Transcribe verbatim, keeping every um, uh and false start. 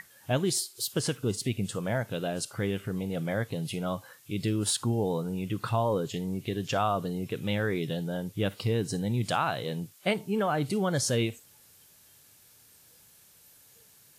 at least specifically speaking to America, that is created for many Americans. You know, you do school and then you do college and you get a job and you get married and then you have kids and then you die. And, and you know, I do want to say